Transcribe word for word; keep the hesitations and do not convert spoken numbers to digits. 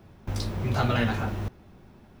คุณทำอะไรนะครับ